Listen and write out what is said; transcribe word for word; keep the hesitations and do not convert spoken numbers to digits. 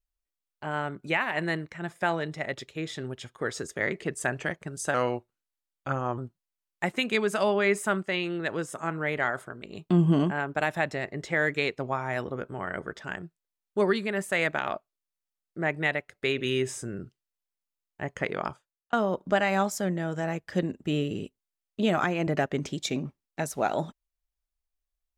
um, yeah, and then kind of fell into education, which of course is very kid-centric. And so um, I think it was always something that was on radar for me. Mm-hmm. Um, but I've had to interrogate the why a little bit more over time. What were you going to say about magnetic babies? And I cut you off. Oh, but I also know that I couldn't be, you know, I ended up in teaching as well.